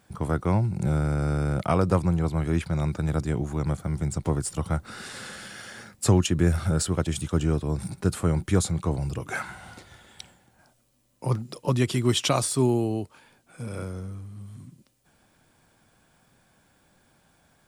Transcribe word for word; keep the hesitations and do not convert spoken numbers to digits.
kowego, ale dawno nie rozmawialiśmy na antenie Radia U W M F M, więc opowiedz trochę, co u ciebie słychać, jeśli chodzi o to, tę twoją piosenkową drogę. Od, od jakiegoś czasu e,